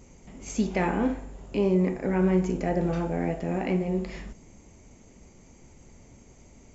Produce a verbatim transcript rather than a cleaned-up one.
Sita in Rama and Sita, the Mahabharata, and then